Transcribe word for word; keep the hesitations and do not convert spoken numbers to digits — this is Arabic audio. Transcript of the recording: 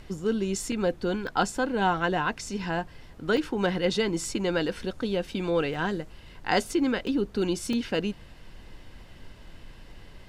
ظل سمة أصر على عكسها ضيف مهرجان السينما الإفريقية في مونريال السينمائي التونسي فريد